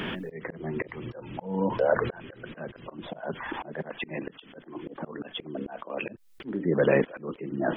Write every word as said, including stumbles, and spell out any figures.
እግረ መንገዱን ደግሞ አሉላ እንደምታውቀው ሰዓት ሀገራችን ያለችበት ነው ሁኔታ ሁላችንም እናውቀዋለን። ጊዜ በላይ ጸሎት የሚያስ